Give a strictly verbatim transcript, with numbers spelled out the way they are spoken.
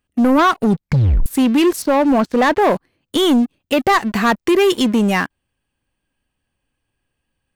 ᱱᱚᱶᱟ ᱩᱛᱩ ᱥᱤᱵᱤᱞ ᱥᱚ ᱢᱚᱥᱞᱟ ᱫᱚ ᱤᱧ ᱮᱴᱟᱜ ᱫᱷᱟᱹᱨᱛᱤ ᱨᱮᱭ ᱤᱫᱤᱧᱟ ᱾